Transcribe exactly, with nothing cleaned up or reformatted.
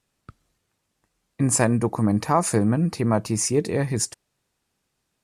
In seinen Dokumentarfilmen thematisiert er Historisches.